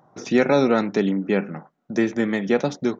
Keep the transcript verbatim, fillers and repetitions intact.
Cierra durante el invierno, desde mediados de octubre.